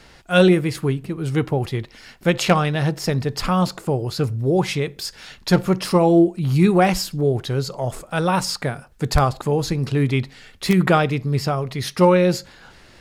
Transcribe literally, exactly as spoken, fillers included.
Earlier this week it was reported that China had sent a task force of warships to patrol U S waters off Alaska. The task force included two guided missile destroyers,